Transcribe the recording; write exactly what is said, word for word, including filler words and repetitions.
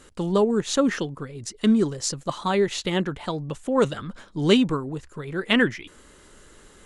The lower social grades, emulous of the higher standard held before them, labor with greater energy.